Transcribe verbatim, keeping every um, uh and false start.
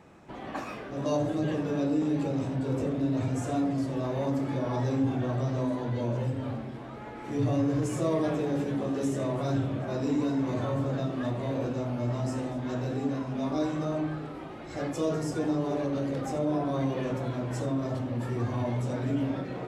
اللهم كن لوليك الحجة ابن الحسن صلواتك عليه وعلى آبائه في هذه الساعة وفي كل ساعة وليا وحافظا وقائدا وناصرا ودليلا وعينا حتى تسكن أرضك طوعا وتمتعهم فيها تليما